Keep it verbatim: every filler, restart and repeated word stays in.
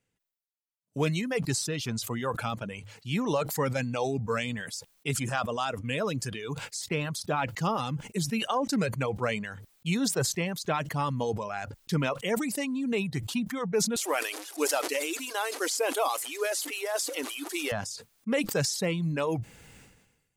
When you make decisions for your company, you look for the no-brainers. If you have a lot of mailing to do, Stamps dot com is the ultimate no-brainer. Use the Stamps dot com mobile app to mail everything you need to keep your business running with up to eighty-nine percent off U S P S and U P S. Make the same no